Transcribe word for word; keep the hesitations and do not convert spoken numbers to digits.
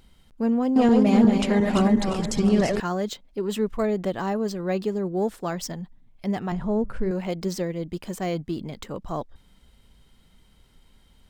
When one young man returned home to continue at college, it was reported that I was a regular Wolf Larson, and that my whole crew had deserted because I had beaten it to a pulp.